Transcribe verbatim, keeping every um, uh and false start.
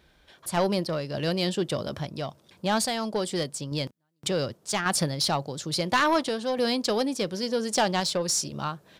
财务面只有一个流年数久的朋友，你要善用过去的经验，就有加成的效果出现。大家会觉得说流年久，温妮姐不是就是叫人家休息吗？